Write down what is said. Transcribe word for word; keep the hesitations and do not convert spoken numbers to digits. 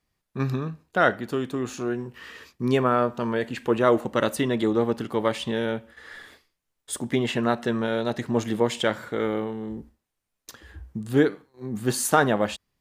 Mhm. Tak, i to i to już y, nie ma tam jakichś podziałów operacyjne, giełdowe, tylko właśnie skupienie się na tym, e, na tych możliwościach e, wy, wyssania właśnie